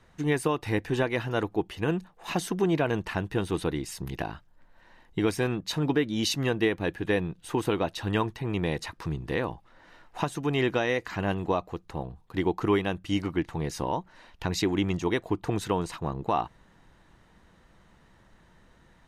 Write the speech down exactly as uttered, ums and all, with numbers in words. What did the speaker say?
중에서 대표작의 하나로 꼽히는 화수분이라는 단편소설이 있습니다. 이것은 천구백이십 년대에 발표된 소설가 전영택님의 작품인데요. 화수분 일가의 가난과 고통, 그리고 그로 인한 비극을 통해서 당시 우리 민족의 고통스러운 상황과